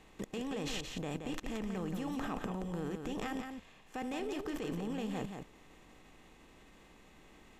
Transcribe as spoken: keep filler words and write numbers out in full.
English để biết thêm nội dung học ngôn ngữ tiếng Anh. Và nếu như quý vị muốn liên hệ